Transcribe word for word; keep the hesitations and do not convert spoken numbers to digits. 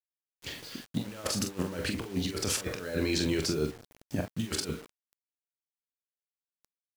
You have to deliver my people. You have to fight their enemies, and you have to. Yeah. You have to